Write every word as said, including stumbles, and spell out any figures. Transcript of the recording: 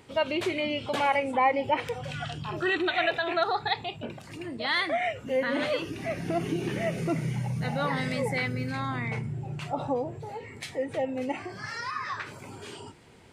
Gabi si kumaring Dani ka. Ang gulit na kanatang lohay. Yan. Hi. Sabi ko may seminar. Oo. Sa seminar.